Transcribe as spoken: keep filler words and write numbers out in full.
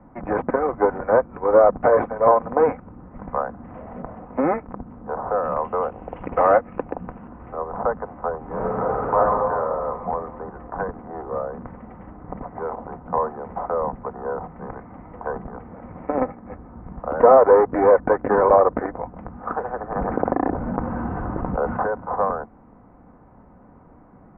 You just tell good or nothing without passing it on to me. Right. Hmm? Yes, sir, I'll do it. All right. Now, the second thing is, Frank uh, wanted me to take you. I guess he called you himself, but he asked me to take you. God, Abe, you have to take care of a lot of people. That's it, sorry.